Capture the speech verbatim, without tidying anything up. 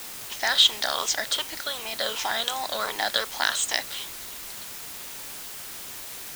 Fashion dolls are typically made of vinyl or another plastic.